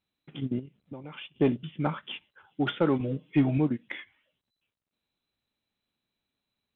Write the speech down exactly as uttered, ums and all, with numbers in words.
Guinée, dans l'archipel Bismarck, aux Salomon et aux Moluques.